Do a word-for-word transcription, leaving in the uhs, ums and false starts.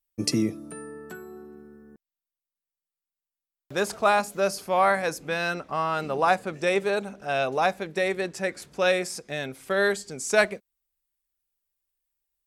to you. This class thus far has been on the life of David. Uh, life of David takes place in First and Second